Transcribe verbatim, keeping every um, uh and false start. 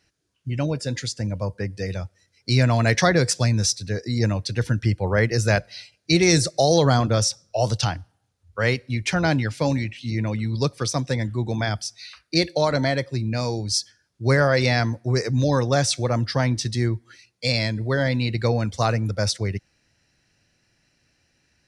You know what's interesting about big data, you know, and I try to explain this to, you know, to different people, right, is that it is all around us all the time, right? You turn on your phone, you, you know, you look for something on Google Maps, it automatically knows where I am, more or less what I'm trying to do, and where I need to go and plotting the best way to